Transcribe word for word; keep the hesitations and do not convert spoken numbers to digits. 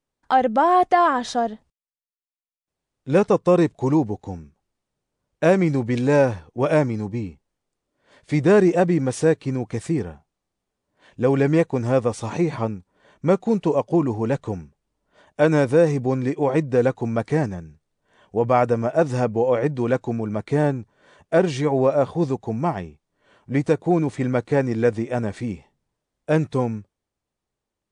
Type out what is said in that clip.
أربعة عشر. لا تضطرب قلوبكم، آمنوا بالله وآمنوا بي، في دار أبي مساكن كثيرة، لو لم يكن هذا صحيحا ما كنت أقوله لكم، أنا ذاهب لأعد لكم مكانا، وبعدما أذهب وأعد لكم المكان أرجع وأخذكم معي، لتكونوا في المكان الذي أنا فيه. أنتم